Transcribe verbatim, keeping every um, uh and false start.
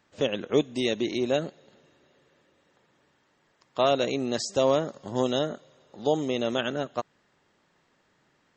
فعل عدي بإلى، قال إن استوى هنا ضمن معنى